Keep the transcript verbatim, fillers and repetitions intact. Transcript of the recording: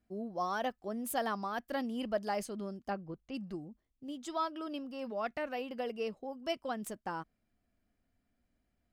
ವಾರಕ್ಕೊಂದ್ಸಲ ಮಾತ್ರ ನೀರ್ ಬದ್ಲಾಯ್ಸೋದು ಅಂತ ಗೊತ್ತಿದ್ದೂ ನಿಜ್ವಾಗ್ಲೂ ನಿಮ್ಗೆ ವಾಟರ್ ರೈಡ್‌ಗಳ್ಗೆ ಹೋಗ್ಬೇಕು ಅನ್ಸತ್ತಾ?